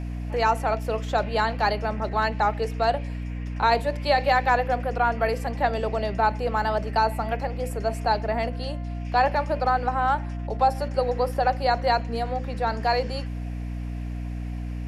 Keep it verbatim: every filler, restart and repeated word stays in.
यातायात सड़क सुरक्षा अभियान कार्यक्रम भगवान टॉकीज पर आयोजित किया गया। कार्यक्रम के दौरान बड़ी संख्या में लोगों ने भारतीय मानव अधिकार संगठन की सदस्यता ग्रहण की। कार्यक्रम के दौरान वहां उपस्थित लोगों को सड़क यातायात नियमों की जानकारी दी।